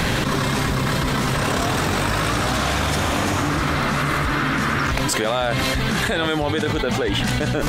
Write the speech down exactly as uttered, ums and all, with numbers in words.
Skvělé, jenom by mohlo být trochu teplejší.